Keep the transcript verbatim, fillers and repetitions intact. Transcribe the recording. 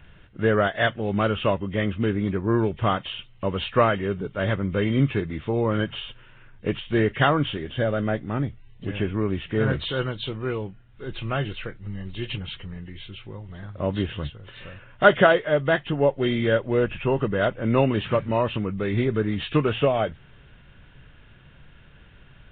there are outlaw motorcycle gangs moving into rural parts of Australia that they haven't been into before, and it's it's their currency. It's how they make money, which yeah. is really scary. And it's, and it's a real, it's a major threat in the Indigenous communities as well now. Obviously. So, so. Okay, uh, back to what we uh, were to talk about, and normally Scott Morrison would be here, but he stood aside